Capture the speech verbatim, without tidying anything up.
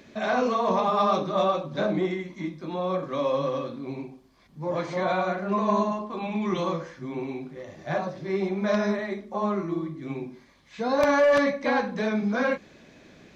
Elohad demi itt maradunk, vasárnap mulassunk, hetvén meg aludjunk, se kedden meg